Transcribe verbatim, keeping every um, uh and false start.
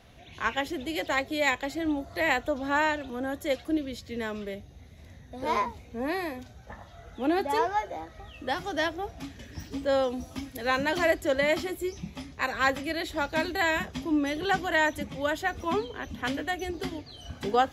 আকাশের দিকে তাকিয়ে আকাশের মুখটা এত ভার, মনে হচ্ছে এক্ষুনি বৃষ্টি নামবে। হ্যাঁ মনে হচ্ছে, দেখো দেখো। তো রান্নাঘরে চলে এসেছি, আর আজকের সকালটা খুব মেঘলা করে আছে, কুয়াশা কম, আর ঠান্ডাটা কিন্তু গত